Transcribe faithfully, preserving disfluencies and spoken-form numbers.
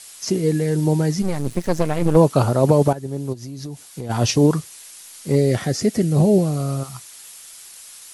المميزين يعني في كذا لعيب اللي هو كهربا وبعد منه زيزو عاشور. حسيت ان هو